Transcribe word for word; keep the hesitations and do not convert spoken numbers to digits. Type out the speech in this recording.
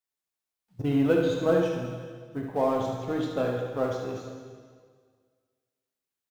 The legislation requires a three-stage process.